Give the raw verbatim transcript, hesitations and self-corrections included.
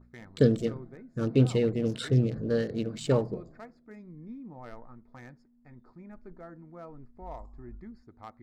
证件，so they 然后并 say 且有 help 这种催 fish. 眠的一种效 Also, 果。 try spraying neem oil on plants and clean up the garden well in fall to reduce the population.